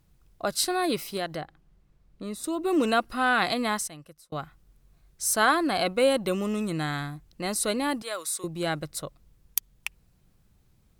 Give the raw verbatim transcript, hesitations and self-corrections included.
Ochena ye fiada. Nsuo be muna pa enya asenketwa. Saa na ebeye demu no nyina, nanso enya ade a osuo bia beto.